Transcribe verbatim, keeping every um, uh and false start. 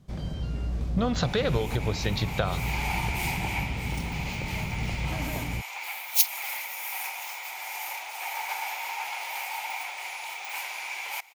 Non sapevo che fosse in città.